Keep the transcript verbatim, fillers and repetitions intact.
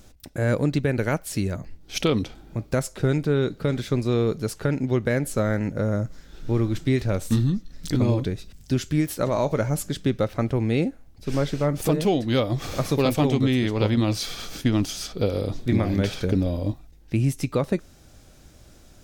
Äh, und die Band Razzia. Stimmt. Und das könnte, könnte schon so, das könnten wohl Bands sein, äh, wo du gespielt hast. Mhm, genau. Vermute ich. Du spielst aber auch oder hast gespielt bei Phantome zum Beispiel war ein Projekt? Phantom, ja. Ach so, oder Phantome, Phantome oder wie man es wie man's, äh, wie man meint. möchte. Genau. Wie hieß die Gothic?